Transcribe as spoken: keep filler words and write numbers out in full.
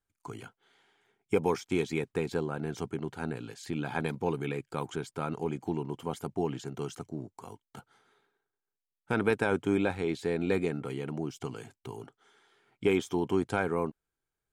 paikkoja. Ja Bosch tiesi, ettei sellainen sopinut hänelle, sillä hänen polvileikkauksestaan oli kulunut vasta puolisentoista kuukautta. Hän vetäytyi läheiseen legendojen muistolehtoon ja istuutui Tyrone